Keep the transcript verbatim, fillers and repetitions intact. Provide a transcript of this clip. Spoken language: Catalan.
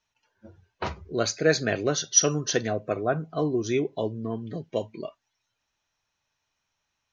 Les tres merles són un senyal parlant al·lusiu al nom del poble.